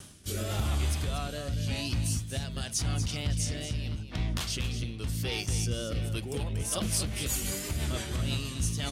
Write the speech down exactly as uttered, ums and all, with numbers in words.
It's got a heat that my tongue can't tame, changing the face of the gourmet substitute. My brain's telling